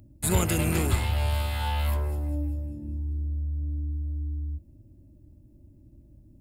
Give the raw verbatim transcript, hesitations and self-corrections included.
Besoin de nous.